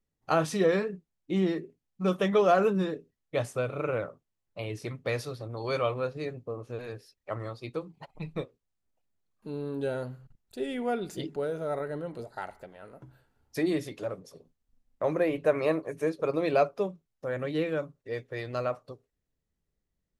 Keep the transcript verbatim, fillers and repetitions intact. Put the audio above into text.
Así es. Y no tengo ganas de gastar eh, cien pesos en Uber o algo así, entonces, camioncito. Mm, ya. Sí, igual, si Y puedes agarrar camión, pues agarra camión, ¿no? sí, sí, claro que sí. Hombre, y también estoy esperando mi laptop, todavía no llega, eh, pedí una laptop.